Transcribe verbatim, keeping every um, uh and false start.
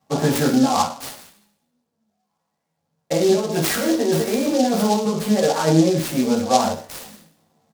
because you're not. And you know, the truth is, even as a little kid, I knew she was right.